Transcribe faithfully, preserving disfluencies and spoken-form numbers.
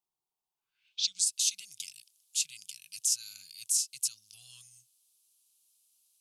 She was. She didn't get it. She didn't get it. It's a. It's. It's a long.